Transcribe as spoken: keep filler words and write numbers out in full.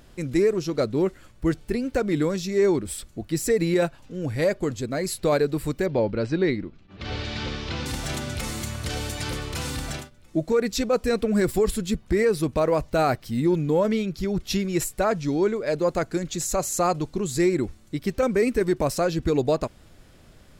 vender o jogador por trinta milhões de euros, o que seria um recorde na história do futebol brasileiro. O Coritiba tenta um reforço de peso para o ataque e o nome em que o time está de olho é do atacante Sassá do Cruzeiro e que também teve passagem pelo Botafogo.